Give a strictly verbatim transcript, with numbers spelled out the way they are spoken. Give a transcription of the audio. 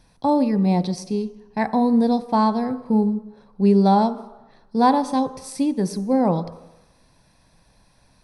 "Oh, your majesty, our own little father, whom we love, let us out to see this world."